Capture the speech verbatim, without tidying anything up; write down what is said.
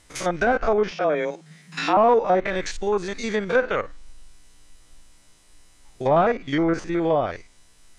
From that, I will show you how I can expose it even better. Why? You will see why.